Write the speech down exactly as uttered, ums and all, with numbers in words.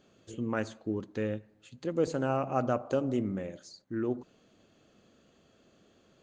sunt mai scurte și trebuie să ne adaptăm din mers. Lucruri